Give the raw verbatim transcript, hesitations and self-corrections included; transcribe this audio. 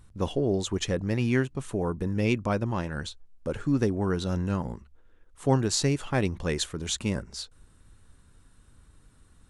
the holes, which had many years before been made by the miners, but who they were is unknown, formed a safe hiding place for their skins.